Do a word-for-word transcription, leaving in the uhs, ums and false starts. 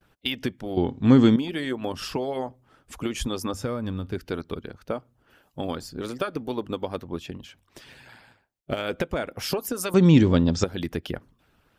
І, типу, ми вимірюємо, що включено з населенням на тих територіях, так? Ось, результати були б набагато плачевніші. Е, тепер, що це за вимірювання взагалі таке?